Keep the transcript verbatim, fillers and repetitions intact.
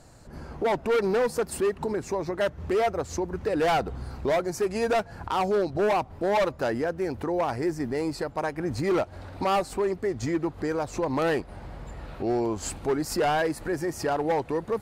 O autor, não satisfeito, começou a jogar pedra sobre o telhado. Logo em seguida, arrombou a porta e adentrou a residência para agredi-la, mas foi impedido pela sua mãe. Os policiais presenciaram o autor